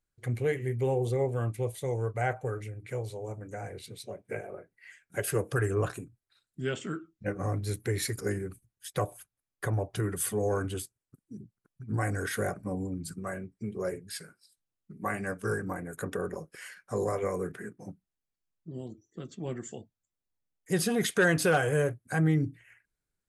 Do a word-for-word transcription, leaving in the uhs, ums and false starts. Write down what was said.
completely blows over and flips over backwards and kills eleven guys just like that. I, I feel pretty lucky. Yes, sir. You know, just basically stuff come up through the floor and just minor shrapnel wounds in my legs. Minor, very minor compared to a lot of other people. Well, that's wonderful. It's an experience that I had. I mean,